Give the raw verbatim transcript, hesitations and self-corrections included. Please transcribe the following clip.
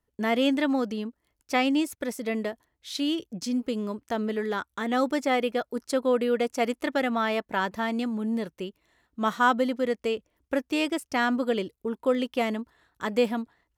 നരേന്ദ്രമോദിയും Chinese president Xi ജിൻപിങ്ങും തമ്മിലുള്ള അനൗപചാരിക ഉച്ചകോടിയുടെ ചരിത്രപരമായ പ്രാധാന്യം മുൻനിർത്തി മഹാബലിപുരത്തെ പ്രത്യേക സ്റ്റാമ്പുകളിൽ ഉൾക്കൊള്ളിക്കാനും അദ്ദേഹം